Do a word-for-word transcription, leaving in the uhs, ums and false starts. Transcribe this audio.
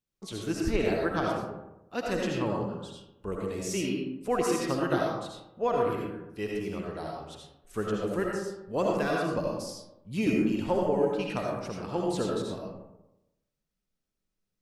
This paid advertisement. Attention homeowners. Broken A C, four thousand six hundred dollars. Water heater, fifteen hundred dollars. Fridge on the fritz, one thousand bucks. You need home warranty coverage from the Home Service Club.